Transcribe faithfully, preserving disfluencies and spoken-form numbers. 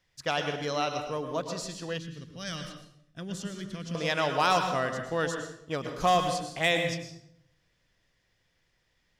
this guy going to be allowed to throw? What's his situation for the playoffs? And we'll certainly touch on the N L wildcards. Of course, you know, the Cubs and